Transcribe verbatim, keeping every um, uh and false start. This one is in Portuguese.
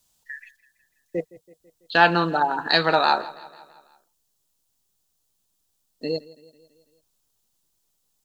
Já não dá, é verdade. É.